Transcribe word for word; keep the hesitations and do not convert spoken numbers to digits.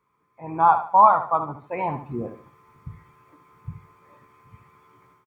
and not far from the sand pit.